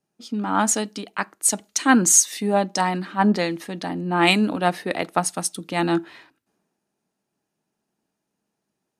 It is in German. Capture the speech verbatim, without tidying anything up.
Maße die Akzeptanz für dein Handeln, für dein Nein oder für etwas, was du gerne